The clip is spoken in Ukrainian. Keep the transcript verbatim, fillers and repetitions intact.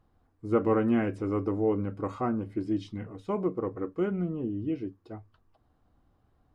Забороняється задоволення прохання фізичної особи про припинення її життя.